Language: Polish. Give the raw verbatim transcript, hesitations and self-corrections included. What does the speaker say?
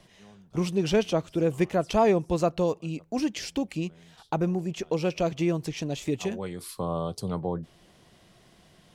różnych rzeczach, które wykraczają poza to i użyć sztuki, aby mówić o rzeczach dziejących się na świecie.